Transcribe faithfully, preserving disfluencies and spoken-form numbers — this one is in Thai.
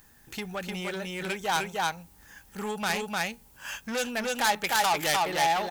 พิมพ์วันนี้หรือยังรู้ไหมรู้ไหมเรื่องนั้นกลายเป็นข่าวใหญ่ไปแล้ว